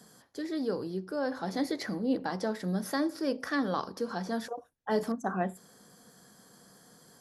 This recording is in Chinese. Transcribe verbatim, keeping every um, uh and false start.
就是有一个好像是成语吧，叫什么“三岁看老”，就好像说，哎，从小孩